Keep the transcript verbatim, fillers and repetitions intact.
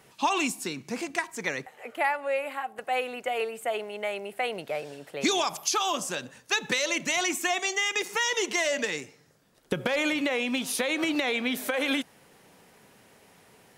Holly's team, pick a category. Can we have the Bailey Daily Samey Namey Famey Gamey, please? You have chosen the Bailey Daily Samey Namey Famey Gamey. The Bailey Namey Samey Namey Failey...